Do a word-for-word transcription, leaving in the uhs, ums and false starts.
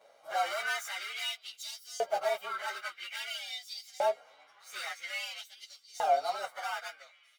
Problemas, salidas, pinchazos, te parece un rally complicado, sí, sí, ha sido bastante complicado, no me lo esperaba tanto.